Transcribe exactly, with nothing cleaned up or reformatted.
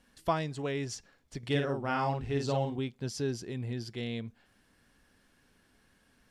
finds ways to get, get around his own weaknesses in his game.